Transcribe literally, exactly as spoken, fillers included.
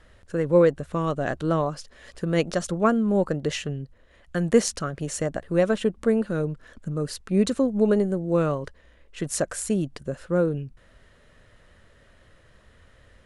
So they worried the father at last to make just one more condition, and this time he said that whoever should bring home the most beautiful woman in the world should succeed to the throne.